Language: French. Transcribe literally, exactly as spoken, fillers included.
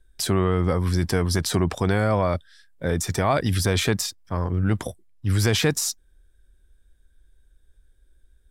solo, vous êtes, vous êtes solopreneur, euh, et cetera. Ils vous achètent, enfin, le pro, ils vous achètent